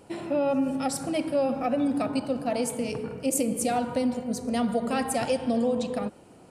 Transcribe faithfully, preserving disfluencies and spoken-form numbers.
Aș spune că avem un capitol care este esențial pentru, cum spuneam, vocația etnologică.